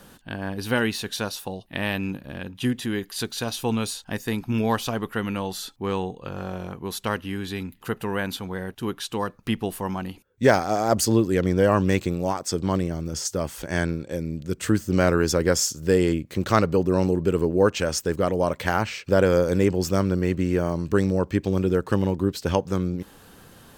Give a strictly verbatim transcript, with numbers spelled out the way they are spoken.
uh, is very successful. And uh, due to its successfulness, I think more cybercriminals will uh, will start using crypto ransomware to extort people for money. Yeah, absolutely. I mean, they are making lots of money on this stuff. And, and the truth of the matter is, I guess they can kind of build their own little bit of a war chest. They've got a lot of cash that uh, enables them to maybe um, bring more people into their criminal groups to help them